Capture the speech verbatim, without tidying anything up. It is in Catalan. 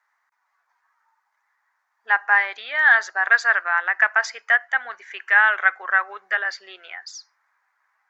La paeria es va reservar la capacitat de modificar el recorregut de les línies.